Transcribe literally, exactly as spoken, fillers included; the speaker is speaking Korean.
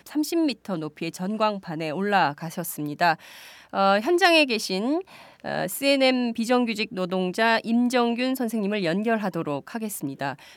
삼십 미터 높이의 전광판에 올라가셨습니다. 어, 현장에 계신 어, 씨엔엔 비정규직 노동자 임정균 선생님을 연결하도록 하겠습니다.